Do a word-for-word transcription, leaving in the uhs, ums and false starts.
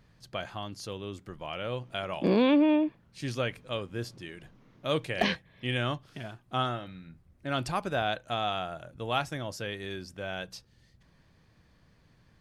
It's by Han Solo's bravado at all. Mm-hmm. She's like, oh, this dude. Okay. You know? Yeah. Um, and on top of that, uh, the last thing I'll say is that